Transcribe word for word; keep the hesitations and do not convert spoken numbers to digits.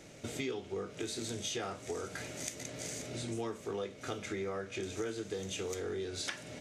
Field work. This isn't shop work. This is more for like country arches, residential areas.